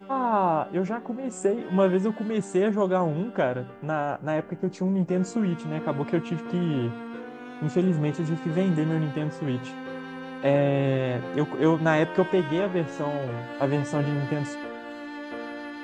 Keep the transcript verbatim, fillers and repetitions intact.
Ah, eu já comecei. Uma vez eu comecei a jogar um, cara, na, na época que eu tinha um Nintendo Switch, né? Acabou que eu tive que. Infelizmente, eu tive que vender meu Nintendo Switch. É, eu, eu, na época eu peguei a versão, a versão de Nintendo